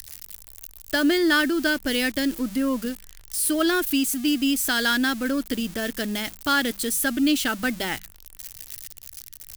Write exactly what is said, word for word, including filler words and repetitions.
तमिलनाडु दा पर्यटन उद्योग सोलां फीसदी दी सालाना बढ़ौतरी दर कन्नै भारत च सभनें शा बड्डा ऐ।